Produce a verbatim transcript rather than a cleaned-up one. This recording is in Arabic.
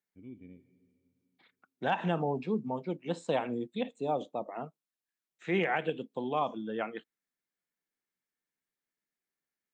لا إحنا موجود، موجود لسه يعني في احتياج طبعًا، في عدد الطلاب اللي يعني